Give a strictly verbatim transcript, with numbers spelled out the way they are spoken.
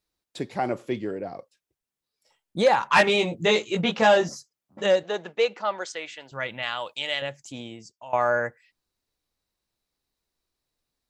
to kind of figure it out? Yeah, I mean, they, because the, the the big conversations right now in N F Ts are